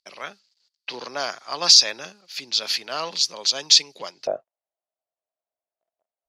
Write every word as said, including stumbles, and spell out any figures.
tornà a l'escena fins a finals dels anys cinquanta.